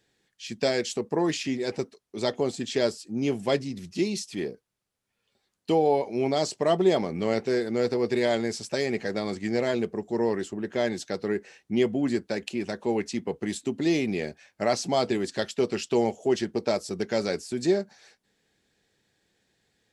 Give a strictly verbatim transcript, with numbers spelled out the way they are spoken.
считает, что проще этот закон сейчас не вводить в действие, то у нас проблема. Но это, но это вот реальное состояние, когда у нас генеральный прокурор, республиканец, который не будет таки, такого типа преступления рассматривать как что-то, что он хочет пытаться доказать в суде,